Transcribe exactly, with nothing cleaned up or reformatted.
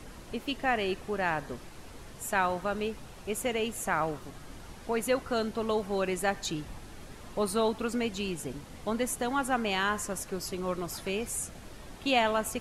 e ficarei curado. Salva-me, e serei salvo, pois eu canto louvores a ti. Os outros me dizem: onde estão as ameaças que o Senhor nos fez? Que elas se